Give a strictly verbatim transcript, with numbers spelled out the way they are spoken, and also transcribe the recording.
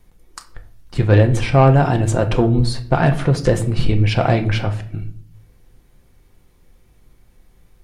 Die Valenzschale eines Atoms beeinflusst dessen chemische Eigenschaften.